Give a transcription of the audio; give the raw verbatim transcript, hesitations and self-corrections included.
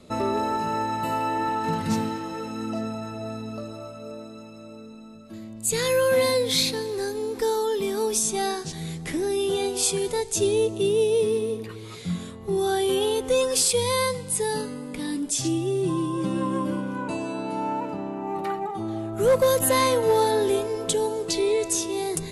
假如人生能够留下可以延续的记忆，我一定选择感激。如果在我临终之前